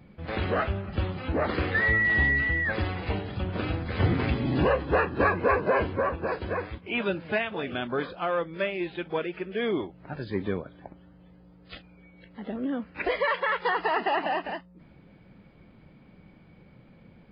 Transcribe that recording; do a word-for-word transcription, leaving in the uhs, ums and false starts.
Even family members are amazed at what he can do. How does he do it? I don't know.